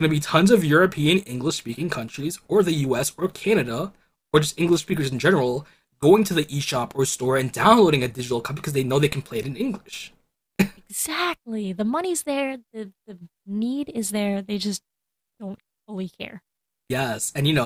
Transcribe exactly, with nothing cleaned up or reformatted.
going to be tons of European English-speaking countries, or the U S or Canada, or just English speakers in general, going to the eShop or store and downloading a digital copy because they know they can play it in English. Exactly. The money's there. The, the need is there. They just don't fully care. Yes. And, you know,